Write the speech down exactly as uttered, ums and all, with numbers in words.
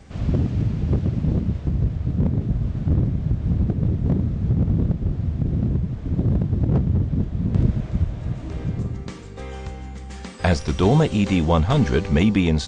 As the Dorma E D one hundred may be installed